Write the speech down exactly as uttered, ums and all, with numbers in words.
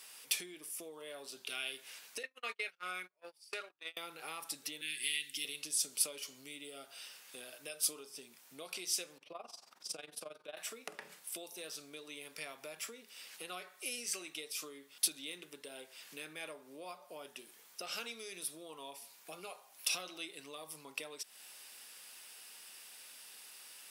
two to four hours a day. Then when I get home, I'll settle down after dinner and get into some social media, uh, that sort of thing. Nokia seven Plus, same size battery, four thousand milliamp hour battery, and I easily get through to the end of the day no matter what I do. The honeymoon is worn off. I'm not totally in love with my Galaxy.